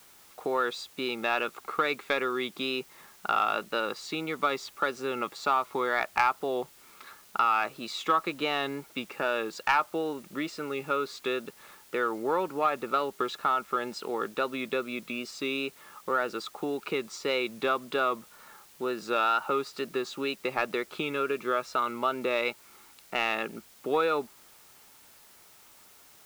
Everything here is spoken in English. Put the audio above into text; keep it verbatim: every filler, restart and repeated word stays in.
of course, being that of Craig Federighi, uh, the Senior Vice President of Software at Apple. Uh, he struck again because Apple recently hosted their Worldwide Developers Conference, or W W D C, or as us cool kids say, Dub Dub, was uh, hosted this week. They had their keynote address on Monday, and boy oh